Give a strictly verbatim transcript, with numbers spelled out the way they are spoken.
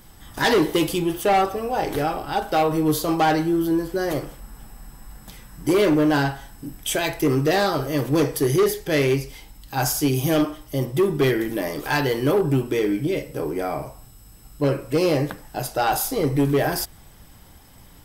I didn't think he was Charleston White, y'all. I thought he was somebody using his name. Then when I tracked him down and went to his page, I see him and Dewberry name. I didn't know Dewberry yet, though, y'all. But then I started seeing Dewberry. I